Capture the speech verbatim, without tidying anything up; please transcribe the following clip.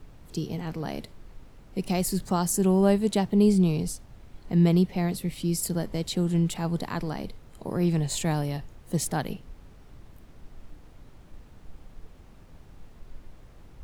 in Adelaide. The case was plastered all over Japanese news, and many parents refused to let their children travel to Adelaide, or even Australia, for study.